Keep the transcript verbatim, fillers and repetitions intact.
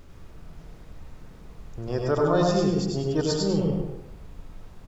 Не тормози, Сникерсни!